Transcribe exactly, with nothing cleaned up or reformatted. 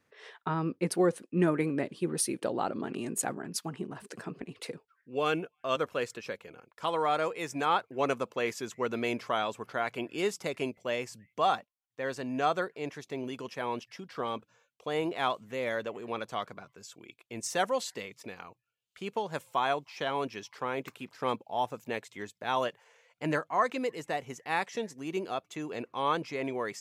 Um, it's worth noting that he received a lot of money in severance when he left the company, too. One other place to check in on. Colorado is not one of the places where the main trials we're tracking is taking place, but there's another interesting legal challenge to Trump playing out there that we want to talk about this week. In several states now, people have filed challenges trying to keep Trump off of next year's ballot, and their argument is that his actions leading up to and on January